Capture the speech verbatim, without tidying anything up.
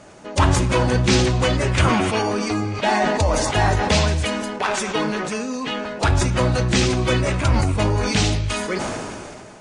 What you gonna do when they come for you? Bad boys, bad boys. What you gonna do? What you gonna do when they come for you? When